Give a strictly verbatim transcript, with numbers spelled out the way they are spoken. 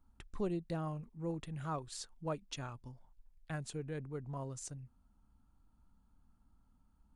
"To put it down, Rowton House, Whitechapel," answered Edward Mollison.